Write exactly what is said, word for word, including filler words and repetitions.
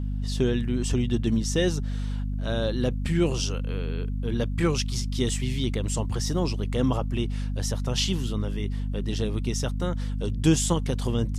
celui, celui de deux mille seize. Euh, la purge, euh, la purge qui, qui a suivi est quand même sans précédent. Je voudrais quand même rappeler euh, certains chiffres, vous en avez euh, déjà évoqué certains. Euh, deux cent quatre-vingt-dix